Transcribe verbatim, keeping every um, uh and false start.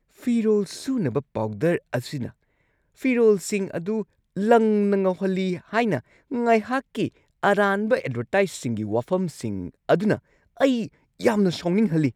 ꯐꯤꯔꯣꯜ ꯁꯨꯅꯕ ꯄꯥꯎꯗꯔ ꯑꯁꯤꯅ ꯐꯤꯔꯣꯜꯁꯤꯡ ꯑꯗꯨ ꯂꯪꯅ ꯉꯧꯍꯜꯂꯤ ꯍꯥꯏꯅ ꯉꯥꯏꯍꯥꯛꯀꯤ ꯑꯔꯥꯟꯕ ꯑꯦꯗꯚꯔꯇꯥꯏꯁꯁꯤꯡꯒꯤ ꯋꯥꯐꯝꯁꯤꯡ ꯑꯗꯨꯅ ꯑꯩ ꯌꯥꯝꯅ ꯁꯥꯎꯅꯤꯡꯍꯜꯂꯤ꯫